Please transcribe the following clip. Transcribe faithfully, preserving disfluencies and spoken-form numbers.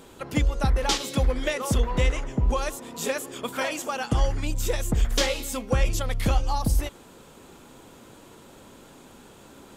The people thought that I was going mental, then it was just a phase while the old me just fades away, trying to cut off sin.